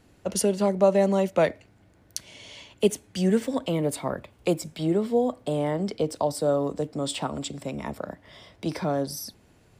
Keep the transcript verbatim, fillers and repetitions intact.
episode to talk about van life, but it's beautiful and it's hard. It's beautiful and it's also the most challenging thing ever, because